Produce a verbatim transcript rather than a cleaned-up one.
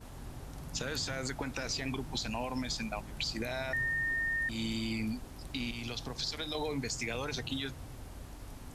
¿Sabes? O sea, haz de cuenta, hacían grupos enormes en la universidad y, y los profesores, luego investigadores, aquí yo